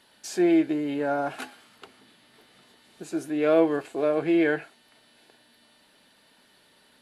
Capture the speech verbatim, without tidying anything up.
See the uh, this is the overflow here.